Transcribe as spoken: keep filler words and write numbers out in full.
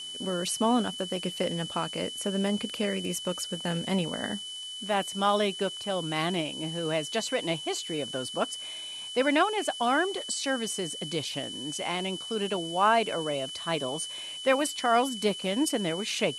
were small enough that they could fit in a pocket, so the men could carry these books with them anywhere. That's Molly Guptill Manning, who has just written a history of those books. They were known as Armed Services Editions and included a wide array of titles. There was Charles Dickens and there was Shakespeare.